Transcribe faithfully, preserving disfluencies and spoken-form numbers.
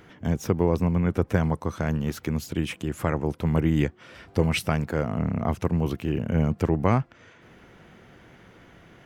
Це була знаменита тема кохання із кінострічки «Farewell to Maria» Томаш Станька, автор музики «Труба».